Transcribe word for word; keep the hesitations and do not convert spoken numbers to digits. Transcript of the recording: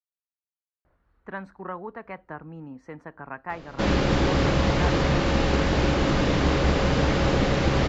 Transcorregut aquest termini sense que recaiga